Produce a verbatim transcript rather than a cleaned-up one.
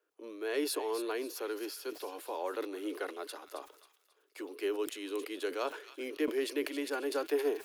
میں اس on line service سے تحفہ آرڈر نہیں کرنا چاہتا کیونکہ وہ چیزوں کی جگہ اینٹیں بھیجنے کے لیے جانے جاتے ہیں۔